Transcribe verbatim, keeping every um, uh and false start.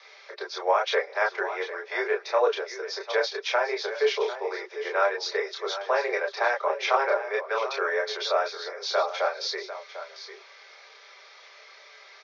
To watching after he had reviewed intelligence that suggested Chinese officials believed the United States was planning an attack on China amid military exercises in the South China Sea.